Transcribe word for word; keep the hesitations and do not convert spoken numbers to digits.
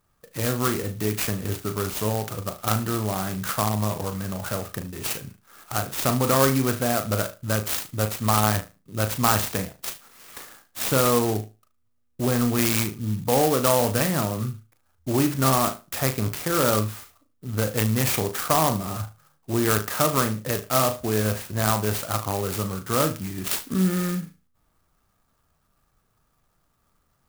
Every addiction is the result of an underlying trauma or mental health condition. Uh, some would argue with that, but that's that's my that's my stance. So when we boil it all down, we've not taken care of the initial trauma. We are covering it up with now this alcoholism or drug use. Mm-hmm.